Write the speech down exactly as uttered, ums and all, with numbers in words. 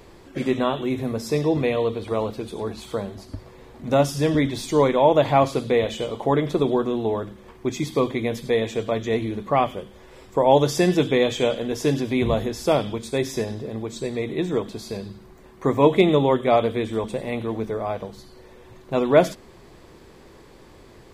He did not leave him a single male of his relatives or his friends. Thus Zimri destroyed all the house of Baasha, according to the word of the Lord, which he spoke against Baasha by Jehu the prophet. For all the sins of Baasha and the sins of Elah his son, which they sinned, and which they made Israel to sin, provoking the Lord God of Israel to anger with their idols. Now the rest